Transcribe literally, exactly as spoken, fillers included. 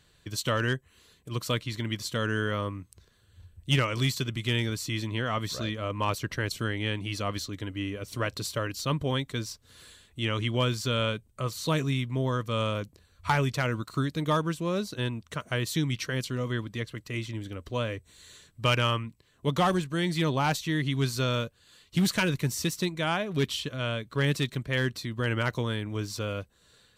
be the starter. It looks like he's going to be the starter, um, you know, at least at the beginning of the season here. Obviously, right. uh, Monster transferring in, he's obviously going to be a threat to start at some point because, you know, he was uh, a slightly more of a highly touted recruit than Garbers was, and I assume he transferred over here with the expectation he was going to play. But um, what Garbers brings, you know, last year he was uh, he was kind of the consistent guy, which, uh, granted, compared to Brandon McElwain, was uh,